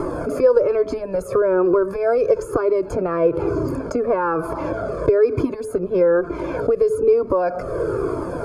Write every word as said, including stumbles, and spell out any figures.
Feel the energy in this room. We're very excited tonight to have Barry Peterson here with his new book,